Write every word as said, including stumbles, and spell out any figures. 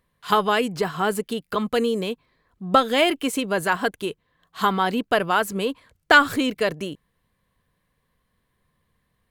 ہوائی جہاز کی کمپنی نے بغیر کسی وضاحت کے ہماری پرواز میں تاخیر کر دی۔